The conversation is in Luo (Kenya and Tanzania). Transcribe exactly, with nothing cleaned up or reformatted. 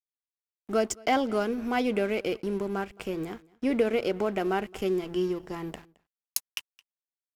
Got Elgon, ma yudore e Imbo mar Kenya, yudore e border mar Kenya gi Uganda.